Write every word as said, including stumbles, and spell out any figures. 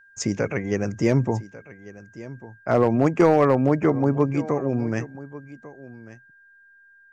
Si te requieren tiempo. Si te requieren tiempo. A lo mucho, a lo mucho, a lo muy mucho, poquito, un mes. Muy poquito, un mes.